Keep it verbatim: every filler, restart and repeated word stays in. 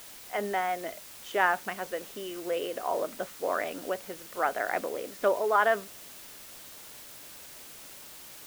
And then Jeff, my husband, he laid all of the flooring with his brother, I believe. So a lot of